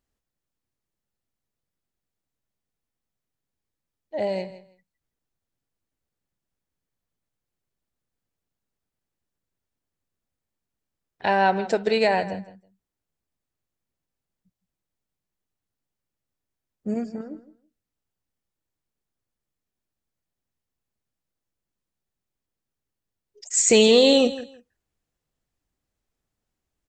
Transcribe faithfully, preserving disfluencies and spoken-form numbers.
É, ah, muito obrigada. Uhum. Sim,